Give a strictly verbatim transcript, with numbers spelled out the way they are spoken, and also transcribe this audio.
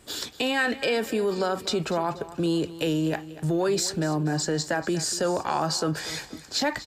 And if you would love to drop me a voicemail message, that'd be so awesome. Check